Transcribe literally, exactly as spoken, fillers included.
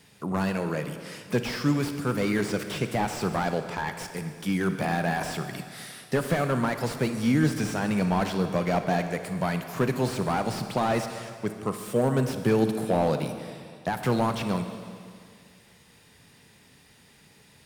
Rhino Ready, the truest purveyors of kick-ass survival packs and gear badassery. Their founder, Michael, spent years designing a modular bug-out bag that combined critical survival supplies with performance build quality. After launching on